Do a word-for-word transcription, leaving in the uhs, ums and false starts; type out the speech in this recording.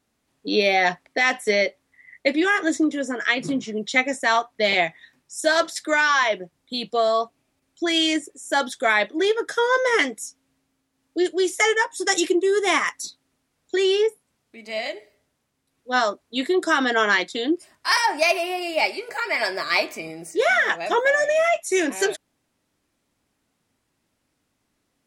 Yeah, that's it. If you aren't listening to us on iTunes, you can check us out there. Subscribe, people. Please subscribe. Leave a comment. We we set it up so that you can do that. Please. We did? Well, you can comment on iTunes. Oh, yeah, yeah, yeah, yeah, yeah. You can comment on the iTunes. Yeah, comment on the iTunes. Subscribe.